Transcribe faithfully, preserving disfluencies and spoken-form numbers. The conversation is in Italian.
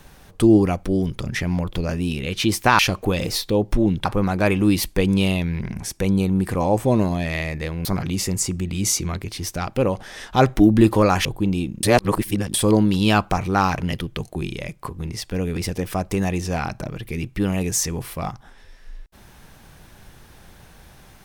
appunto non c'è molto da dire, ci sta a questo punto. Poi magari lui spegne, spegne il microfono ed è una persona lì sensibilissima che ci sta, però al pubblico lascio, quindi se è solo mia a parlarne tutto qui, ecco, quindi spero che vi siate fatti una risata, perché di più non è che si può fare.